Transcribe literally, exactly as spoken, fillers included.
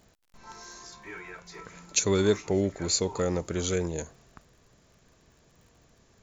человек паук высокое напряжение